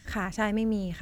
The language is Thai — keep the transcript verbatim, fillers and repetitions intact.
ค่ะใช่ไม่มีค่ะ